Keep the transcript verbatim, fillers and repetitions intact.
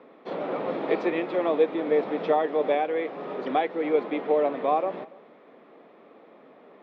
It's an internal lithium-based rechargeable battery. There's a micro U S B port on the bottom.